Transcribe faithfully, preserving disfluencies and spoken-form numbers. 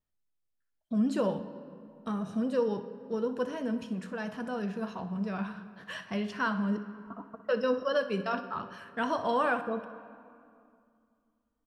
红酒，嗯，红酒我我都不太能品出来它到底是个好红酒啊，还是差红酒，红酒就喝的比较少，然后偶尔和